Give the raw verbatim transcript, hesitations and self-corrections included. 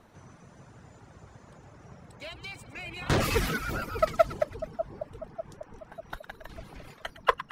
Get this maniac!